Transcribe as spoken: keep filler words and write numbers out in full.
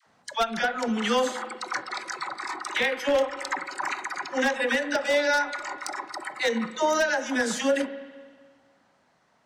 Juan Carlos Muñoz, que ha hecho una tremenda pega en todas las dimensiones